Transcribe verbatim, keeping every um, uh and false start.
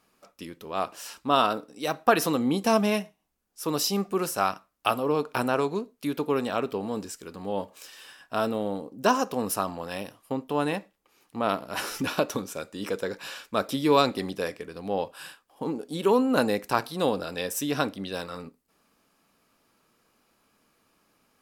っていうとは、まあやっぱりその見た目、そのシンプルさ、アナログ、アナログっていうところにあると思うんですけれども、あのダートンさんもね、本当はね、まあダートンさんって言い方が、まあ企業案件みたいやけれども、いろんなね多機能なね炊飯器みたいな